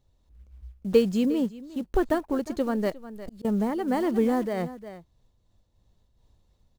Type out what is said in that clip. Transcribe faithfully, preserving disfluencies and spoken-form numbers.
டே Jimmy, இப்பதான் குளிச்சிட்டு வந்தேன். என் மேல மேல விழாத.